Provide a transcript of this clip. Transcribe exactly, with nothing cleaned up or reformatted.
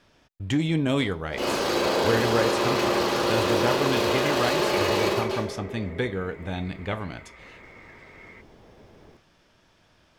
Do you know your rights? Where do rights come from? Does the government give you rights, or do they come from something bigger than government?